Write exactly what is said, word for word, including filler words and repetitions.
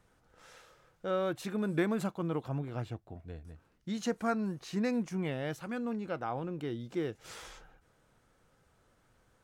어, 지금은 뇌물 사건으로 감옥에 가셨고 네, 네. 이 재판 진행 중에 사면 논의가 나오는 게 이게